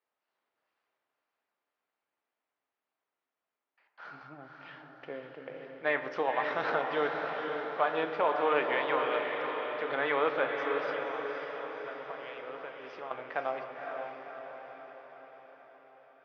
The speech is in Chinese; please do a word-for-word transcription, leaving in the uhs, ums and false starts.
对对，那也不错嘛，就突然间跳脱了原有的，就可能有的粉丝希望能还原，有的粉丝希望能看到一些。